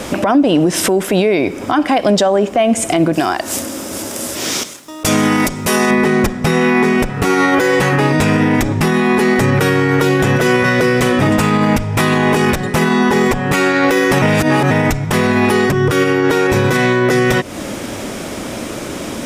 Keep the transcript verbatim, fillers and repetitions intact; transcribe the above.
Brumby with Fool For You. I'm Caitlin Jolly, thanks and good night.